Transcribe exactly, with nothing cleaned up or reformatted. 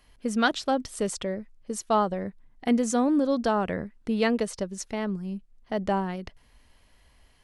his much-loved sister, his father, and his own little daughter, the youngest of his family, had died.